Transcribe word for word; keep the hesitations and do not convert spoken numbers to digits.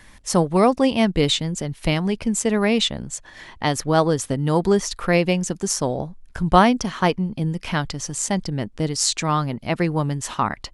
So worldly ambitions and family considerations, as well as the noblest cravings of the soul, combine to heighten in the Countess a sentiment that is strong in every woman's heart,